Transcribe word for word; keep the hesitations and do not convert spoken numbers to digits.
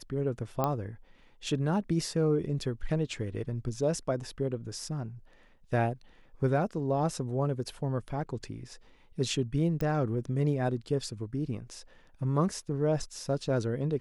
Spirit of the Father, should not be so interpenetrated and possessed by the Spirit of the Son, that, without the loss of one of its former faculties, it should be endowed with many added gifts of obedience, amongst the rest such as are indicated